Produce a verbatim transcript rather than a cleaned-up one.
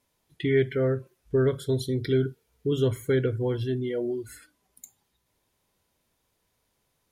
Theatre productions include Who's Afraid of Virginia Woolf?